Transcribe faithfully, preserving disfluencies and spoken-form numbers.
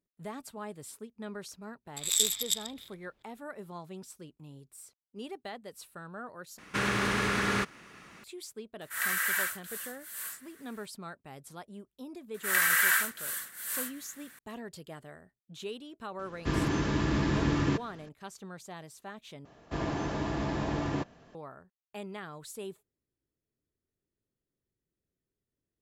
That's why the Sleep Number Smart Bed is designed for your ever-evolving sleep needs. Need a bed that's firmer or you sleep at a comfortable temperature? Sleep Number Smart Beds let you individualize your comfort, so you sleep better together. J D Power ranks number one in customer satisfaction. And now save